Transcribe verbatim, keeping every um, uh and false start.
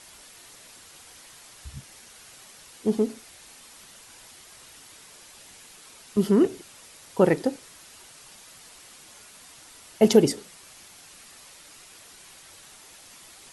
Ujú. Ujú. Correcto. El chorizo.